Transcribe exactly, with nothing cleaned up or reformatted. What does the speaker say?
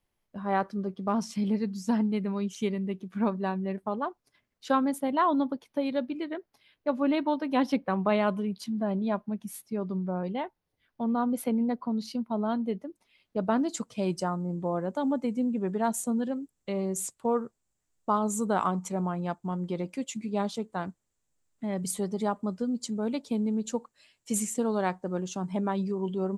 hayatımdaki bazı şeyleri düzenledim, o iş yerindeki problemleri falan. Şu an mesela ona vakit ayırabilirim. Ya voleybolda gerçekten bayağıdır içimde hani yapmak istiyordum böyle. Ondan bir seninle konuşayım falan dedim. Ya ben de çok heyecanlıyım bu arada ama dediğim gibi biraz sanırım e, spor bazlı da antrenman yapmam gerekiyor. Çünkü gerçekten e, bir süredir yapmadığım için böyle kendimi çok fiziksel olarak da böyle şu an hemen yoruluyorum.